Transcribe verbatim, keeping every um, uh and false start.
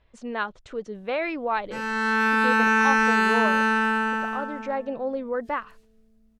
his mouth to its very widest, he gave an awful roar, but the other dragon only roared back.